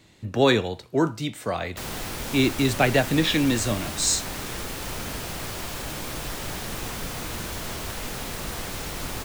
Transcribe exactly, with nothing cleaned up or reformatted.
boiled or deep fried, it is by definition mizonos.